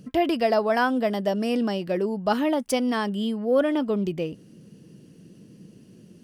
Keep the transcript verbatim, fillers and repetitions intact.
ಕೊಠಡಿಗಳ ಒಳಾಂಗಣದ ಮೇಲ್ಮೈಗಳು ಬಹಳ ಚೆನ್ನಾಗಿ ಓರಣಗೊಂಡಿದೆ.